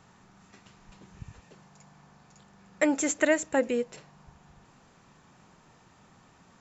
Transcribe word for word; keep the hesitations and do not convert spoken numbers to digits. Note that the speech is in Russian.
антистресс побит